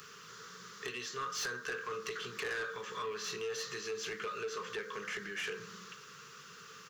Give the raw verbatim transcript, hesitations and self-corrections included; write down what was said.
It is not centered on taking care of our senior citizens regardless of their contribution.